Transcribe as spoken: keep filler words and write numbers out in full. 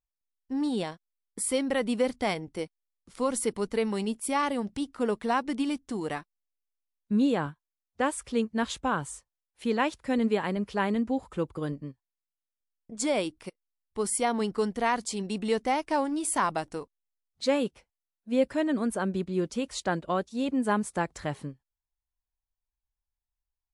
Mia. Sembra divertente. Forse potremmo iniziare un piccolo club di lettura. Mia. Das klingt nach Spaß. Vielleicht können wir einen kleinen Buchclub gründen. Jake. Possiamo incontrarci in biblioteca ogni sabato. Jake. Wir können uns am Bibliotheksstandort jeden Samstag treffen.